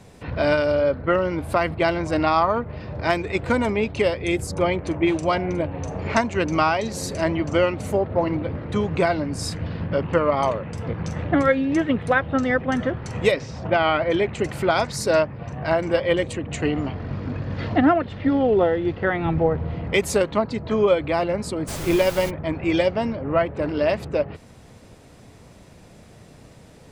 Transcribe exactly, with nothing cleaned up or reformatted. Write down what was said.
uh, burn five gallons an hour, and economic uh, it's going to be one hundred miles and you burn four point two gallons uh, per hour. Now, are you using flaps on the airplane too? Yes, there are electric flaps uh, and uh, electric trim. And how much fuel are you carrying on board? It's uh, twenty-two uh, gallons, so it's eleven and eleven, right and left.